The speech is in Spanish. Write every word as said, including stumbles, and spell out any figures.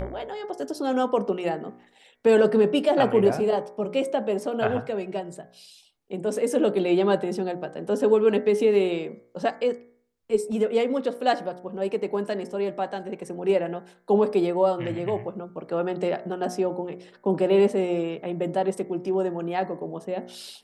bueno, ya pues esto es una nueva oportunidad, ¿no? Pero lo que me pica es la ah, curiosidad, ¿por qué esta persona Ajá. busca venganza? Entonces eso es lo que le llama atención al pata. Entonces vuelve una especie de, o sea, es, es, y, de, y hay muchos flashbacks, pues, ¿no? Hay que te cuentan la historia del pata antes de que se muriera, ¿no? Cómo es que llegó a donde llegó, pues, ¿no? Porque obviamente no nació con, con querer ese, a inventar este cultivo demoníaco, como sea.